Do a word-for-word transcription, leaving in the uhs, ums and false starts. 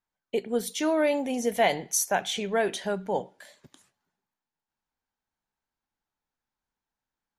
It was during these events that she wrote her book.